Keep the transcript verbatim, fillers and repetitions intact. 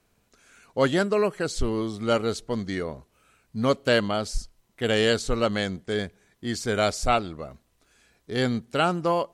Oyéndolo Jesús le respondió: no temas, cree solamente y serás salva. Entrando